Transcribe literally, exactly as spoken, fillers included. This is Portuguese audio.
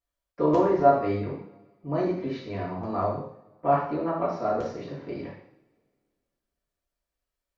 Dolores Aveiro, mãe de Cristiano Ronaldo, partiu na passada sexta-feira.